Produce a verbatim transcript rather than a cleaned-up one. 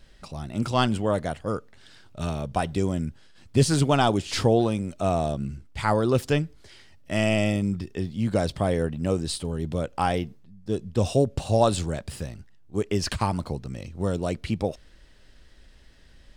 Incline. Incline is where I got hurt uh, by doing. This is when I was trolling um, powerlifting, and you guys probably already know this story, but I the the whole pause rep thing is comical to me, where like people